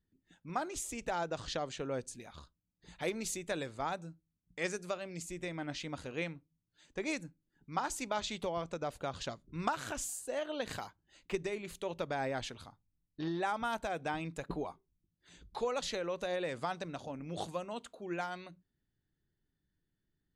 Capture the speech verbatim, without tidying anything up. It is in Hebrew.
מה ניסית עד עכשיו שלא הצליח? האם ניסית לבד? איזה דברים ניסית עם אנשים אחרים? תגיד, מה הסיבה שהתעוררת דווקא עכשיו? מה חסר לך כדי לפתור את הבעיה שלך? למה אתה עדיין תקוע? כל השאלות האלה, הבנתם נכון, מוכוונות כולן